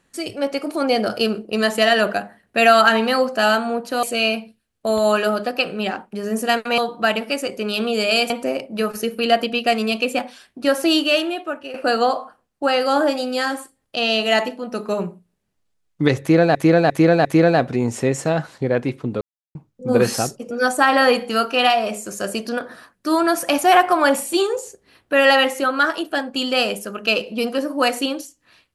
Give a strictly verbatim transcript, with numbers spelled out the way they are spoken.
Sí, me estoy confundiendo y, y me hacía la loca. Pero a mí me gustaba mucho ese, o los otros que, mira, yo sinceramente, varios que se, tenía en mi D S, yo sí fui la típica niña que decía, yo soy gamer porque juego juegos de niñas eh, gratis punto com. Vestir a la, tira la, tira la, tira la princesa gratis punto com. Dress Uf, up. y tú no sabes lo adictivo que era eso. O sea, si tú no, tú no, eso era como el Sims, pero la versión más infantil de eso, porque yo incluso jugué Sims.